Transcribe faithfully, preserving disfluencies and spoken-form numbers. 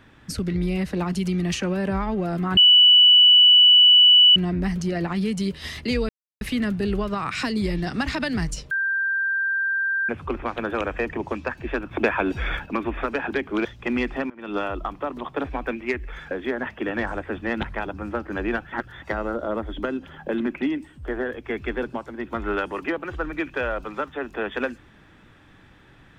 تنصب المياه في العديد من الشوارع. ومعنا مهدي العيادي ليوافينا بالوضع حاليا. مرحبا مهدي. الناس الكل سمعت نجاورة فاهم كيف كنت تحكي شادت صباح منذ الصباح الباكر كمية هامة من الأمطار بمختلف معتمديات جهة. نحكي لهنا على سجنان، نحكي على بنزرة المدينة، نحكي على راس جبل المثلين، كذلك معتمدية منزل بورقيبة. بالنسبة لمدينة بنزرة شهدت شلال